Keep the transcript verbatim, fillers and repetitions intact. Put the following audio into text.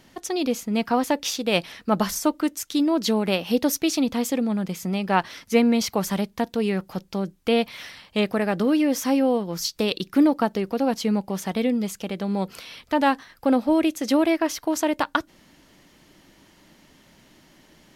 がつにですね、川崎市で、まあ、罰則付きの条例、ヘイトスピーチに対するものですねが全面施行されたということで、えー、これがどういう作用をしていくのかということが注目をされるんですけれども、ただこの法律条例が施行された後